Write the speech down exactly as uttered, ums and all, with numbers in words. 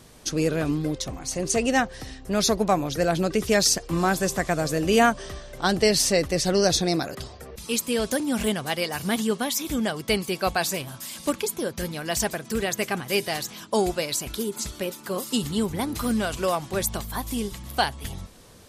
subir mucho más. Enseguida nos ocupamos de las noticias más destacadas del día. Antes eh, te saluda Sonia Maroto. Este otoño renovar el armario va a ser un auténtico paseo, porque este otoño las aperturas de camaretas, O V S Kids, Petco y New Blanco nos lo han puesto fácil, fácil.